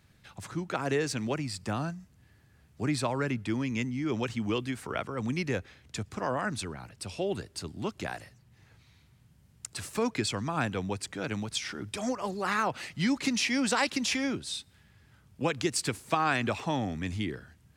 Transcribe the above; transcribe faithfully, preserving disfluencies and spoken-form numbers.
of who God is and what he's done, what he's already doing in you and what he will do forever. And we need to, to put our arms around it, to hold it, to look at it, to focus our mind on what's good and what's true. Don't allow, you can choose, I can choose what gets to find a home in here.